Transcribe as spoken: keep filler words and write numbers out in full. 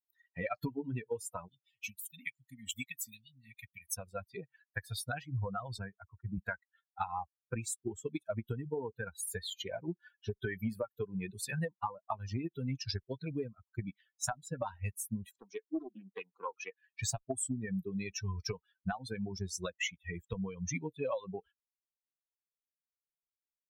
Hej, a to vo mne ostalo, že vtedy ako keby vždy, keď si dávam nejaké predsavzatie, tak sa snažím ho naozaj ako keby tak a prispôsobiť, aby to nebolo teraz cez čiaru, že to je výzva, ktorú nedosiahnem, ale, ale že je to niečo, že potrebujem ako keby sám seba hecnúť v tom, že urobím ten krok, že, že sa posuniem do niečoho, čo naozaj môže zlepšiť, hej, v tom mojom živote, alebo